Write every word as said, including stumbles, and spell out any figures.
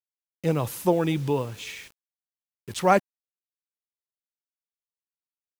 in a thorny bush. It's right